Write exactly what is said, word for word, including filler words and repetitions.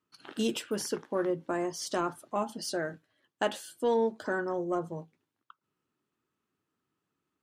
Each was supported by a staff officer at full colonel level.